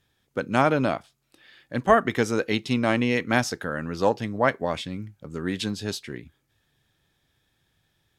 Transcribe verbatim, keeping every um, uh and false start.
but not enough, in part because of the eighteen ninety-eight massacre and resulting whitewashing of the region's history.